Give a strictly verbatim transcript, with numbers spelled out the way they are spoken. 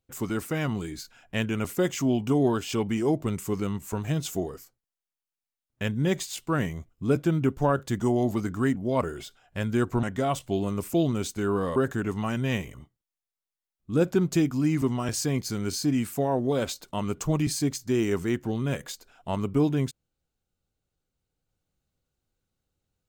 for their families, and an effectual door shall be opened for them from henceforth. And next spring, let them depart to go over the great waters, and there preach my gospel and the fullness thereof, record of my name. Let them take leave of my saints in the city far west on the twenty-sixth day of April next, on the buildings